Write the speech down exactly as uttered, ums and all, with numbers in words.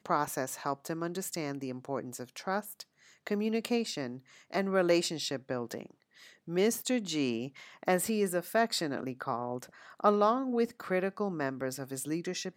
process helped him understand the importance of trust, communication, and relationship building. Mister G, as he is affectionately called, along with critical members of his leadership